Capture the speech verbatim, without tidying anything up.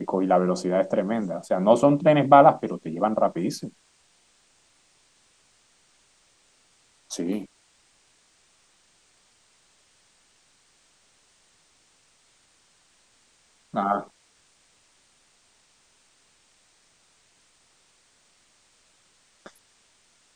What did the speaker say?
y la velocidad es tremenda. O sea, no son trenes balas, pero te llevan rapidísimo. Sí. Ah,